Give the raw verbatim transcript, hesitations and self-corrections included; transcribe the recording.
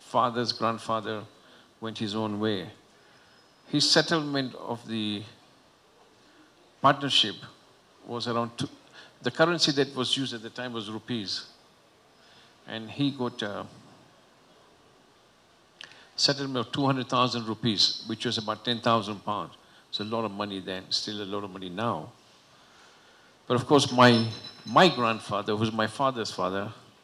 father's grandfather went his own way. His settlement of the partnership was around, two, the currency that was used at the time was rupees. And he got a settlement of two hundred thousand rupees, which was about ten thousand pounds. It's a lot of money then, still a lot of money now. But of course, my, my grandfather, who was my father's father,